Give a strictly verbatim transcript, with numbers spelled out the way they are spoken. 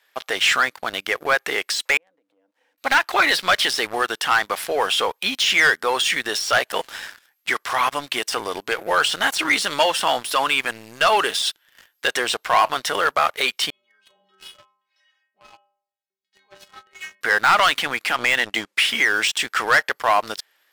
They shrink when they get wet, they expand again, but not quite as much as they were the time before. So each year it goes through this cycle, your problem gets a little bit worse. And that's the reason most homes don't even notice that there's a problem until they're about eighteen years old. Not only can we come in and do piers to correct a problem that's